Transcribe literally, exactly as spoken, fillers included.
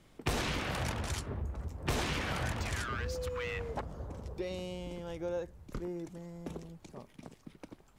Damn, I got a clip, man. Oh.